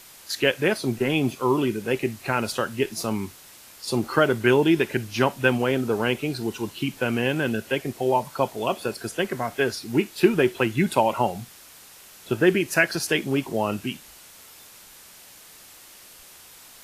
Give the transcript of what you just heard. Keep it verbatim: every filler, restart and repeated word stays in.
they have some games early that they could kind of start getting some some credibility that could jump them way into the rankings, which would keep them in. And if they can pull off a couple upsets, because think about this, week two they play Utah at home. So if they beat Texas State in week one, beat